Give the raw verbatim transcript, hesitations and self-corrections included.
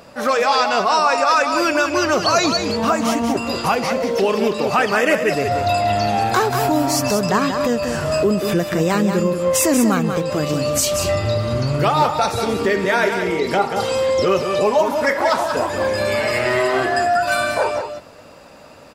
Joiană, hai, hai, mână, mână, hai, hai și tu, hai și tu, cornutul, hai mai repede. A fost odată un flăcăiandru sărman de părinți. Gata suntem, neaie, gata, o luăm spre coastă.